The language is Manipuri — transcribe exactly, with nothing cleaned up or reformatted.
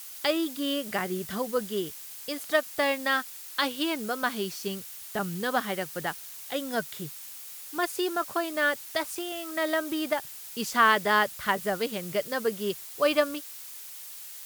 ꯑꯩꯒꯤ ꯒꯥꯔꯤ ꯊꯧꯕꯒꯤ ꯏꯟꯁꯇ꯭ꯔꯛꯇꯔꯅ ꯑꯍꯦꯟꯕ ꯃꯍꯩꯁꯤꯡ ꯇꯝꯅꯕ ꯍꯥꯏꯔꯛꯄꯗ ꯑꯩ ꯉꯛꯈꯤ꯫ ꯃꯁꯤ ꯃꯈꯣꯏꯅ ꯇꯁꯦꯡꯅ ꯂꯝꯕꯤꯗ ꯏꯁꯥꯗ ꯊꯥꯖꯕ ꯍꯦꯟꯒꯠꯅꯕꯒꯤ ꯑꯣꯏꯔꯝꯃꯤ꯫